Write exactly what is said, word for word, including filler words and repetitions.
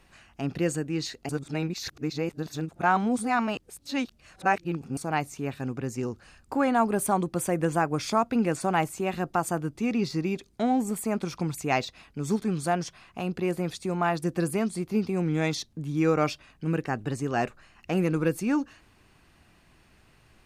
A empresa diz que Sonai Sierra no Brasil. Com a inauguração do Passeio das Águas Shopping, a Sonai Sierra passa a deter e gerir onze centros comerciais. Nos últimos anos, a empresa investiu mais de trezentos e trinta e um milhões de euros no mercado brasileiro. Ainda no Brasil,